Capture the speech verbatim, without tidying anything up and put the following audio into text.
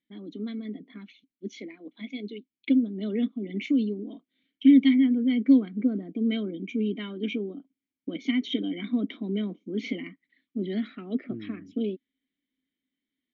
然后我就慢慢的他浮起来，我发现就根本没有任何人注意我，就是大家都在各玩各的，都没有人注意到，就是我我下去了，然后头没有浮起来，我觉得好可怕，嗯所以